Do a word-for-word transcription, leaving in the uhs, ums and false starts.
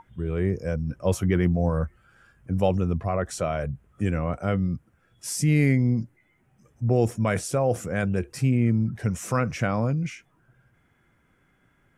really, and also getting more involved in the product side. You know, I'm seeing both myself and the team confront challenge